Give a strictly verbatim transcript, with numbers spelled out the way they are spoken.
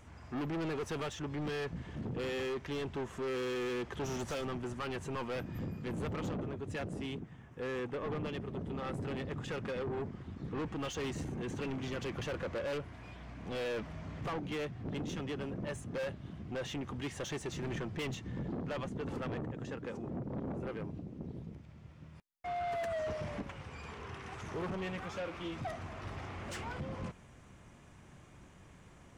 Lubimy negocjować, lubimy e, klientów, e, którzy rzucają nam wyzwania cenowe, więc zapraszam do negocjacji, e, do oglądania produktu na stronie ekosiarka kropka e u lub naszej stronie bliźniaczej kosiarka kropka p l. E, V G pięćdziesiąt jeden S B na silniku Blixa sześćset siedemdziesiąt pięć. Dla Was Piotr Adamek, ekosiarka kropka e u. Pozdrawiam. Uruchomienie kosiarki.